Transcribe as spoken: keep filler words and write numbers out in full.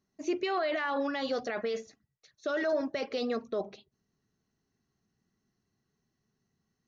Al principio era una y otra vez, solo un pequeño toque.